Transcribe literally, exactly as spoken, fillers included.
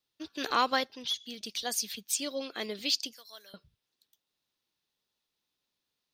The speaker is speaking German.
In Quantenarbeiten spielt die Klassifizierung eine wichtige Rolle.